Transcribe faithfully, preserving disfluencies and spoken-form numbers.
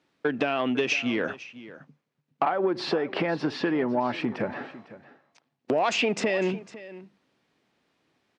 down this year? I would say Kansas City and Washington. Washington